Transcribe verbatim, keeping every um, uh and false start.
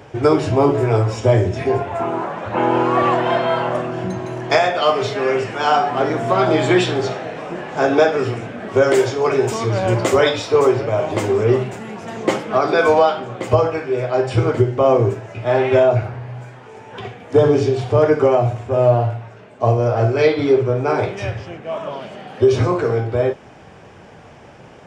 No smoking on stage. And other stories. Uh, you'll find musicians and members of various audiences with great stories about Jimmy Reed. I remember one, Bo Diddley, I toured with Bo, and uh, there was this photograph uh, of a, a lady of the night, this hooker in bed.